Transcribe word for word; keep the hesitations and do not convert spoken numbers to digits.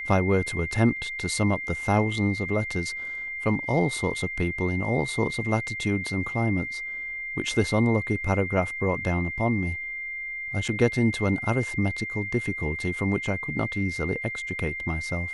If I were to attempt to sum up the thousands of letters from all sorts of people in all sorts of latitudes and climates, which this unlucky paragraph brought down upon me, I should get into an arithmetical difficulty from which I could not easily extricate myself.